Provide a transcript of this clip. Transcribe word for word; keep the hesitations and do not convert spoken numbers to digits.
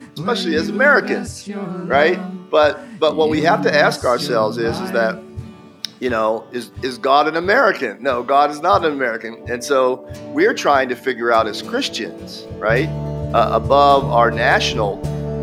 especially as Americans, right? But but what we have to ask ourselves is is that, you know, is is God an American? No, God is not an American. And so we're trying to figure out as Christians, right, uh, above our national